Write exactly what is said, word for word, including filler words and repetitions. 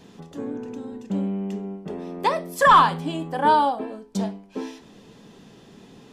That's right, hit the road, Jack.